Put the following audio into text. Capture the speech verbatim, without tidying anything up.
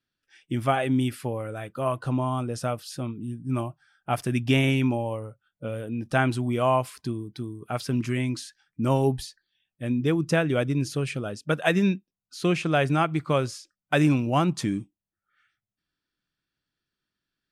inviting me for like, oh, come on, let's have some, you know, after the game or uh, in the times we off to to have some drinks, nobs. And they would tell you I didn't socialize. But I didn't socialize not because I didn't want to.